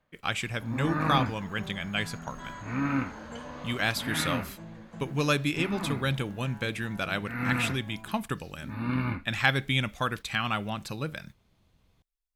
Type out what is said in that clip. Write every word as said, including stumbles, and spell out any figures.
I should have no problem renting a nice apartment. You ask yourself, but will I be able to rent a one-bedroom that I would actually be comfortable in, and have it be in a part of town I want to live in?